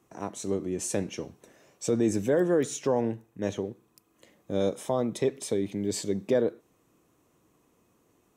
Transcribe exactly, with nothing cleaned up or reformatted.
absolutely essential. So these are very, very strong metal, uh, fine tipped, so you can just sort of get it